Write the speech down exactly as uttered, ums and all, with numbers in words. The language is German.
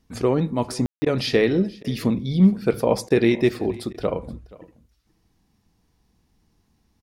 Freund Maximilian Schell die von ihm verfasste Rede vorzutragen.